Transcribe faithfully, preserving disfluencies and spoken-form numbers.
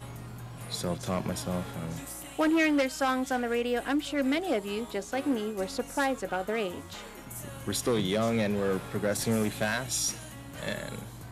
self-taught myself. And when hearing their songs on the radio, I'm sure many of you, just like me, were surprised about their age. We're still young and we're progressing really fast, and